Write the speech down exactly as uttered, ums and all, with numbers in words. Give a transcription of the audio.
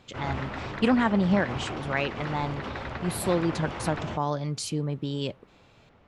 and you don't have any hair issues, right? And then you slowly tar- start to fall into maybe